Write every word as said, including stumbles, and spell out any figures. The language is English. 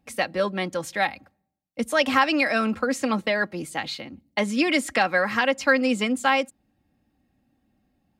that build mental strength. It's like having your own personal therapy session as you discover how to turn these insights